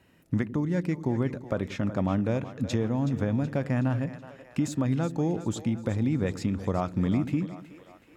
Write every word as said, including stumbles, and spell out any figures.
Victoria के Covid परीक्षण commander Jeroen Weimar का कहना है कि इस महिला को उसकी पहली वैक्सीन खुराक मिली थी